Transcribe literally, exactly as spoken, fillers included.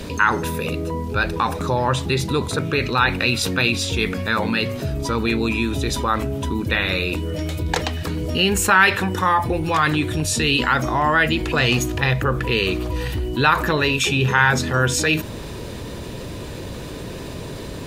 outfit. But of course this looks a bit like a spaceship helmet, so we will use this one today. Inside compartment one, you can see I've already placed Peppa Pig. Luckily she has her safe